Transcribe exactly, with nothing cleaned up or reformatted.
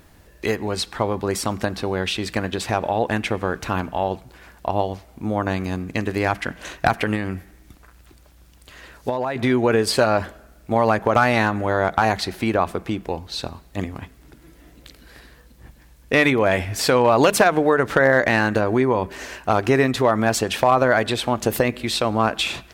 it was probably something to where she's going to just have all introvert time all all morning and into the after, afternoon. While I do what is uh, more like what I am, where I actually feed off of people. So anyway. Anyway, so uh, let's have a word of prayer, and uh, we will uh, get into our message. Father, I just want to thank you so much